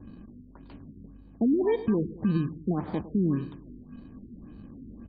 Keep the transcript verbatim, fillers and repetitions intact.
A minute plus three, not fifteen.